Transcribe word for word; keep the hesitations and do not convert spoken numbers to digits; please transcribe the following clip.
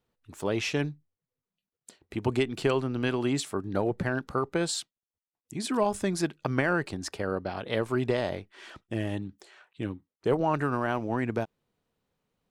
inflation, people getting killed in the Middle East for no apparent purpose. These are all things that Americans care about every day. And, you know, they're wandering around worrying about